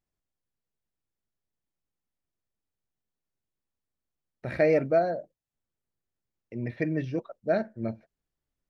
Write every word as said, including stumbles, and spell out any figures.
تخيل بقى ان فيلم الجوكر ده ما